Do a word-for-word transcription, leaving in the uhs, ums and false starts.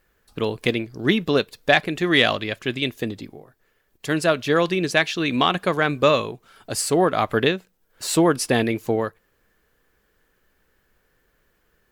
getting re-blipped back into reality after the Infinity War. Turns out Geraldine is actually Monica Rambeau, a sword operative, sword standing for